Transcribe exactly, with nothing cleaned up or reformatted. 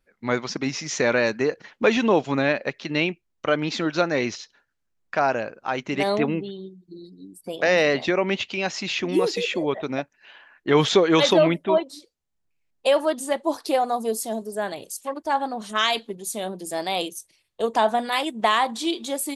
Mas vou ser bem sincero, é. de- Mas de novo, né? É que nem pra mim, Senhor dos Anéis. Cara, aí teria que ter Não um. vi Senhor dos É, Anéis. geralmente quem assiste um não assiste o outro, né? Eu sou, eu Mas sou eu muito. vou, di- eu vou dizer por que eu não vi o Senhor dos Anéis. Quando tava no hype do Senhor dos Anéis, eu tava na idade de assistir